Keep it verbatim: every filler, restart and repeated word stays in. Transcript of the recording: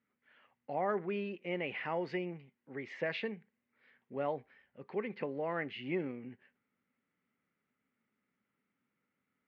Are we in a housing recession? Well, according to Lawrence Yun,